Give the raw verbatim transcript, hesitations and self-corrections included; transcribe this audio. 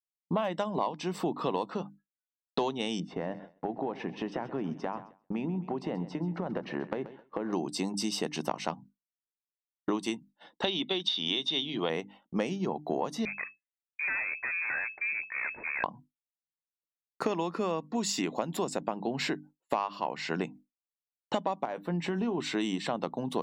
麦当劳之父克罗克，多年以前不过是芝加哥一家名不见经传的纸杯和乳精机械制造商。如今他已被企业界誉为没有国界。克罗克不喜欢坐在办公室发号施令，他把百分之六十以上的工作